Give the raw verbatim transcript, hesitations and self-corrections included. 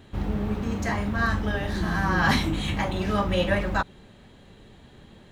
ดีใจมากเลยค่ะอันนี้รวมเมย์ด้วยหรือเปล่า